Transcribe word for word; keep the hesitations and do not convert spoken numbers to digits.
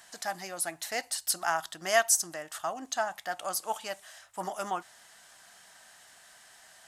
Dann haben wir Sankt Fett zum achten März, zum Weltfrauentag. Das ist auch jetzt, wo wir immer